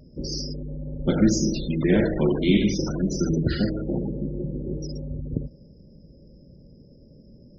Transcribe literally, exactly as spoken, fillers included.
Vergiss nicht, wie wertvoll jedes einzelne Geschöpf ist.